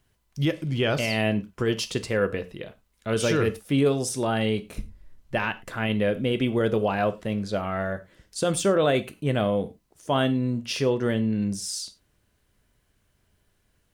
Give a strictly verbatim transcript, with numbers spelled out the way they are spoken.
Yeah, yes. And Bridge to Terabithia. I was sure. like, it feels like that kind of, maybe Where the Wild Things Are. Some sort of like, you know, fun children's